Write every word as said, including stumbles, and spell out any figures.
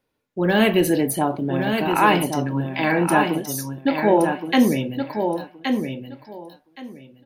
When I visited South America, I, visited I had South dinner with Aaron Douglas, Nicole, Nicole and Raymond. Nicole and Raymond. Nicole and Raymond.